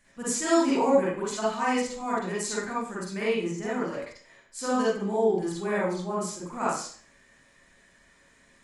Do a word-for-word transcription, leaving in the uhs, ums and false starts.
But still the orbit which the highest part of its circumference made is derelict, so that the mold is where was once the crust.